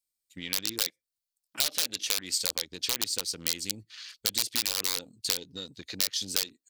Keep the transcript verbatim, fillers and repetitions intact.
community. Like outside the charity stuff, like the charity stuff's amazing, but just being able to, to the, the connections that